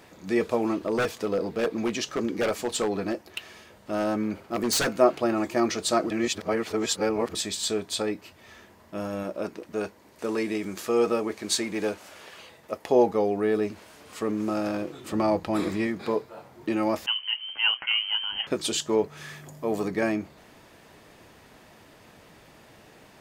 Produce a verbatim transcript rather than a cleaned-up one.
the opponent a lift a little bit, and we just couldn't get a foothold in it. Um, having said that, playing on a counter-attack, we managed to take uh, the, the lead even further. We conceded a, a poor goal, really, from uh, from our point of view, but you know, I had to score over the game.